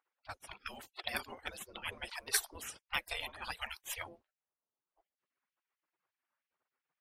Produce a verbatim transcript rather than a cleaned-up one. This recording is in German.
Dazu laufen die Lehre eines neuen Mechanismus der Generegulation.